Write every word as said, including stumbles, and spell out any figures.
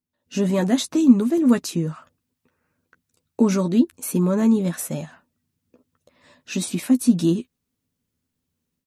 Je viens d'acheter une nouvelle voiture. Aujourd'hui, c'est mon anniversaire. Je suis fatiguée.